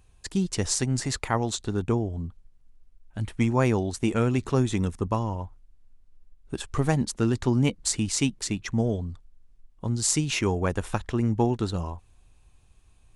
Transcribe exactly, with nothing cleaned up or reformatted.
Skeeter sings his carols to the dawn, and bewails the early closing of the bar, that prevents the little nips he seeks each morn, on the seashore where the fatling boarders are.